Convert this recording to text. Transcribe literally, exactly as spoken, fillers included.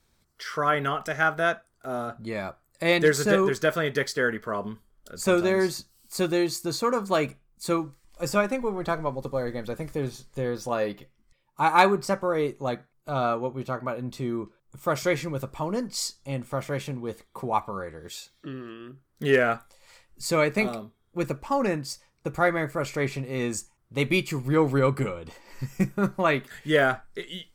try not to have that. Uh, yeah, and there's so, a there's definitely a dexterity problem. So sometimes. there's so there's the sort of like so so I think when we're talking about multiplayer games, I think there's there's like I, I would separate like uh, what we're talking about into frustration with opponents and frustration with cooperators. Mm. Yeah. So I think um, with opponents, the primary frustration is they beat you real, real good. Like, yeah,